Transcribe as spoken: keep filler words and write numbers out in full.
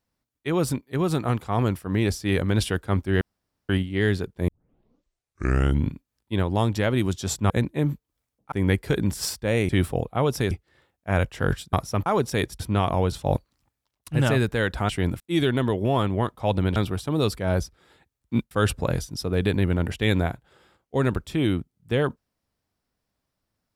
it wasn't it wasn't uncommon for me to see a minister come through every three years at things. And, you know, longevity was just not, and, and I think they couldn't stay twofold. I would say at a church, not some, I would say it's not always fault. I'd no. say that there are times in the, either number one, weren't called them in times where some of those guys in the first place, and so they didn't even understand that. Or number two, they're